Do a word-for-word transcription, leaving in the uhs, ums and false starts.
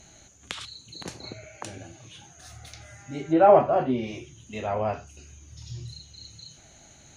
Di, dirawat, oh di dirawat.